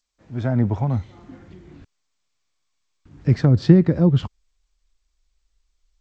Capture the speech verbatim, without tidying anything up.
We zijn nu begonnen. Ik zou het zeker elke school